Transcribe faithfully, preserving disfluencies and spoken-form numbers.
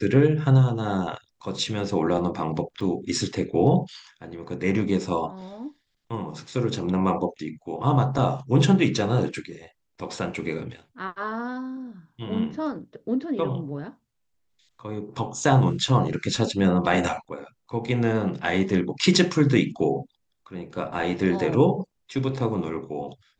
내륙들을 하나하나 거치면서 올라오는 방법도 있을 테고, 아니면 그 내륙에서 어, 어, 숙소를 잡는 방법도 있고, 아, 맞다. 온천도 있잖아, 이쪽에. 덕산 쪽에 가면. 아, 음, 음. 온천, 온천 이름은 그럼 뭐야? 거의 덕산 온천 이렇게 찾으면 많이 나올 거야. 거기는 아이들 뭐 키즈풀도 있고, 그러니까 어, 아이들대로 튜브 타고 놀고,